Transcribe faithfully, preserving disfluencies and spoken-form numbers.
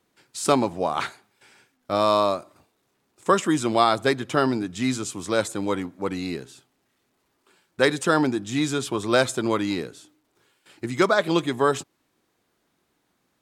some of why. Uh, first reason why is they determined that Jesus was less than what he, what he is. They determined that Jesus was less than what he is. If you go back and look at verse